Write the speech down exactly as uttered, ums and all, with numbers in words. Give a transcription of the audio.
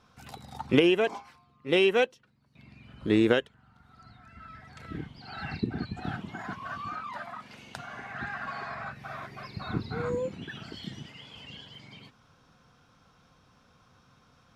Leave it. Leave it. Leave it.